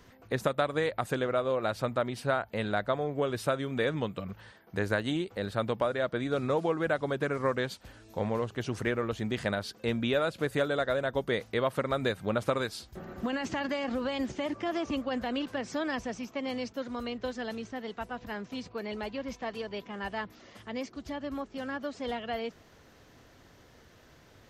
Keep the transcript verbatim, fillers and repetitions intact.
esta tarde ha celebrado la Santa Misa en la Commonwealth Stadium de Edmonton. Desde allí, el Santo Padre ha pedido no volver a cometer errores como los que sufrieron los indígenas. Enviada especial de la cadena COPE, Eva Fernández, buenas tardes. Buenas tardes, Rubén. Cerca de cincuenta mil personas asisten en estos momentos a la misa del Papa Francisco en el mayor estadio de Canadá. Han escuchado emocionados el agradecimiento